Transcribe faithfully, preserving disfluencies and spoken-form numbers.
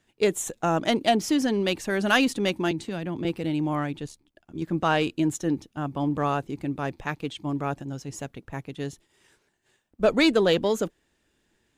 It's um, and and Susan makes hers, and I used to make mine too. I don't make it anymore. I just um, you can buy instant uh, bone broth. You can buy packaged bone broth in those aseptic packages. But read the labels.